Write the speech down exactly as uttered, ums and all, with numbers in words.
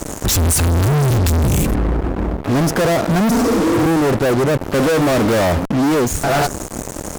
ನಮಸ್ಕಾರ. ನೀವು ನೋಡ್ತಾ ಇದ್ದೀರಾ ಪದ ಮಾರ್ಗ. ಎಸ್